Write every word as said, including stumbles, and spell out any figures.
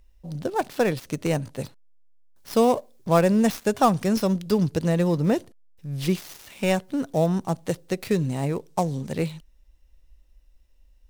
hadde vært forelsket i jenter. Så var det neste tanken som dumpet ned i hodet mitt, vissheten om at dette kunne jeg jo aldri.